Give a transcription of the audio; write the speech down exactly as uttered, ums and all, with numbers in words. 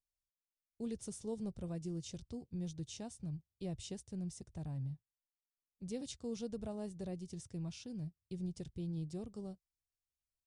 Улица словно проводила черту между частным и общественным секторами. Девочка уже добралась до родительской машины и в нетерпении дергала